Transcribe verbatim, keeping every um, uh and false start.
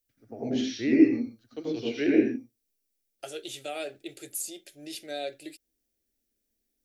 Warum Schweden? Du kommst aus Schweden. Also ich war im Prinzip nicht mehr glücklich.